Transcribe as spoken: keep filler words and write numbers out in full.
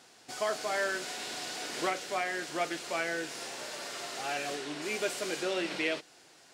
Car fires, brush fires, rubbish fires, uh, it'll leave us some ability to be able